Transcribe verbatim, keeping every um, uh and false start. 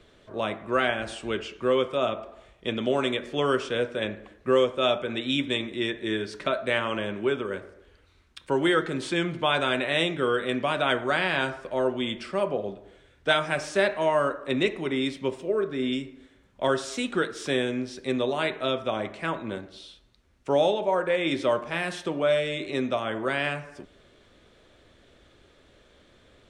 like grass which groweth up. In the morning it flourisheth and groweth up, in the evening it is cut down and withereth. For we are consumed by thine anger, and by thy wrath are we troubled. Thou hast set our iniquities before thee, our secret sins in the light of thy countenance. For all of our days are passed away in thy wrath.